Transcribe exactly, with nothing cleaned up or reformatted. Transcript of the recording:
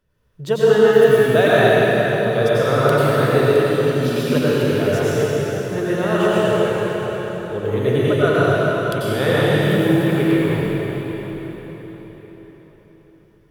जब मैंने फीडबैक दिया, रेस्तरां की मैनेजर की प्रतिक्रिया से मैं निराश हो गया। उन्हें नहीं पता था कि मैं